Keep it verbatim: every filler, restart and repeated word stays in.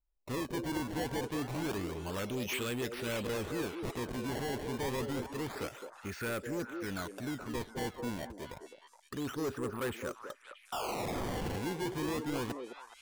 Только перед запертой дверью молодой человек сообразил, что прибежал сюда в одних трусах, и, соответственно, ключ достался некуда. Пришлось возвращаться. Видите, вот